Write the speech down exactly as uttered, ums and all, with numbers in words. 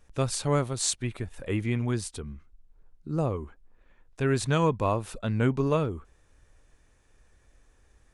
Thus, however, speaketh avian wisdom, Lo, there is no above and no below.